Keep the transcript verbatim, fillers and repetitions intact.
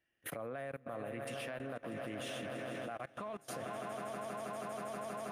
Fra l'erba la reticella coi pesci la raccolse